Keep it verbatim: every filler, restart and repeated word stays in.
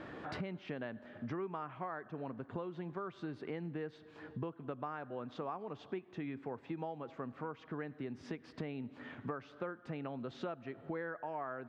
attention and drew my heart to one of the closing verses in this book of the Bible. And so I want to speak to you for a few moments from First Corinthians sixteen, verse thirteen on the subject, where are